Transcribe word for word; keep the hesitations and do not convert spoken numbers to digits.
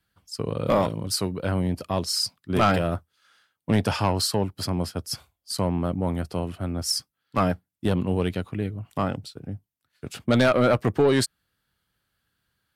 Så, ja. så är hon ju inte alls lika... Nej. Hon är inte household på samma sätt som många av hennes Nej. jämnåriga kollegor. Nej, absolut. Men jag, apropå just